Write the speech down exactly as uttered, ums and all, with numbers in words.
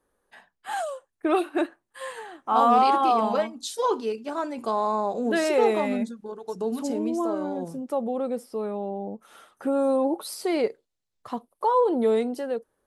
그러면 아, 우리 이렇게 아, 여행 추억 얘기하니까, 어, 시간 가는 네. 줄 모르고 너무 정말 재밌어요. 진짜 모르겠어요. 그 혹시 가까운 여행지들